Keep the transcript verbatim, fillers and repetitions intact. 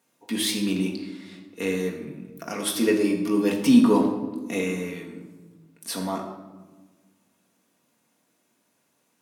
più simili eh, allo stile dei Blue Vertigo, e, insomma